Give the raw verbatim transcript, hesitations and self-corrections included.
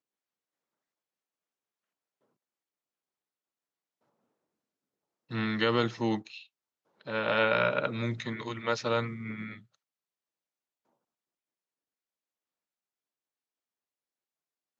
مم، جبل فوجي. آه ممكن نقول مثلا